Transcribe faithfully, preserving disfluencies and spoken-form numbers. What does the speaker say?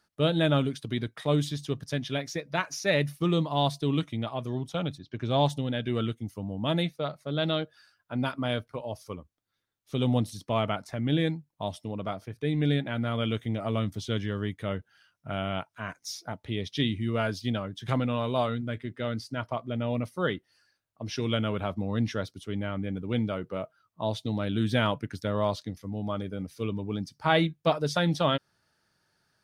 Bernd Leno looks to be the closest to a potential exit. That said, Fulham are still looking at other alternatives because Arsenal and Edu are looking for more money for, for Leno, and that may have put off Fulham. Fulham wanted to buy about ten million, Arsenal want about fifteen million, and now they're looking at a loan for Sergio Rico uh, at, at P S G, who has, you know, to come in on a loan, they could go and snap up Leno on a free. I'm sure Leno would have more interest between now and the end of the window, but Arsenal may lose out because they're asking for more money than Fulham are willing to pay. But at the same time,